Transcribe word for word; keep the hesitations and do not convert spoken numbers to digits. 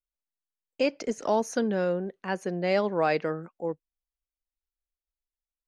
It is also known as a nail writer or